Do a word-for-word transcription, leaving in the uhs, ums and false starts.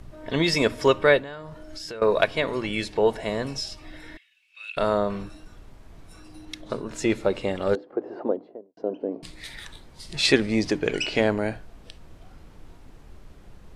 And I'm using a flip right now, so I can't really use both hands. Um, let's see if I can. I'll just put this on my chin or something. I should have used a better camera.